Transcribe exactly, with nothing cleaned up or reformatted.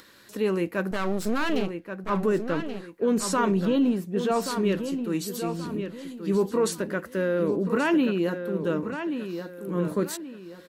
Стрелы, когда узнали когда об этом, узнали, он сам этом, еле избежал смерти. Еле то есть избежал его смерти, его просто как-то убрали, убрали оттуда. Убрали оттуда. Он хоть